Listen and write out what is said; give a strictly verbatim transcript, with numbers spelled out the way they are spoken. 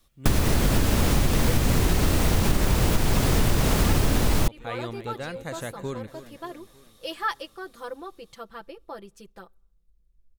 پیام دادن تشکر می‌کنم. ଏହା ଏକ ଧର୍ମପୀଠ ଭାବେ ପରିଚିତ।